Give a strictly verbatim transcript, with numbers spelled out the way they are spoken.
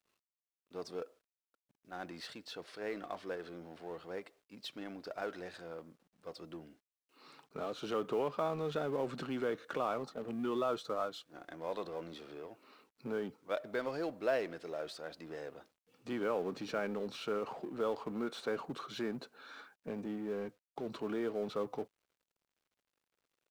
dat we na die schizofrene aflevering van vorige week iets meer moeten uitleggen wat we doen. Nou, als we zo doorgaan, dan zijn we over drie weken klaar, want we hebben nul luisteraars. Ja, en we hadden er al niet zoveel. Nee. Maar ik ben wel heel blij met de luisteraars die we hebben. Die wel, want die zijn ons uh, go- wel gemutst en goed gezind. En die uh, controleren ons ook op